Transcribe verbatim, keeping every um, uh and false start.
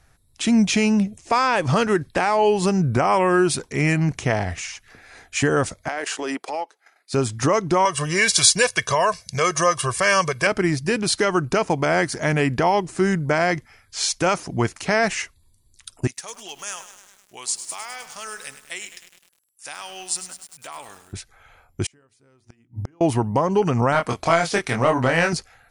Ching ching, five hundred thousand dollars in cash. Sheriff Ashley Polk says drug dogs were used to sniff the car. No drugs were found, but deputies did discover duffel bags and a dog food bag stuffed with cash. The total amount was five hundred eight thousand dollars. The sheriff says the bills were bundled and wrapped with plastic and rubber bands.